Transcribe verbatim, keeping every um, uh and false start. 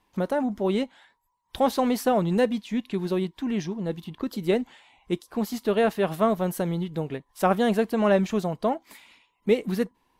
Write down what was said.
Ce matin, vous pourriez transformer ça en une habitude que vous auriez tous les jours, une habitude quotidienne, et qui consisterait à faire vingt ou vingt-cinq minutes d'anglais. Ça revient exactement à la même chose en temps, mais vous êtes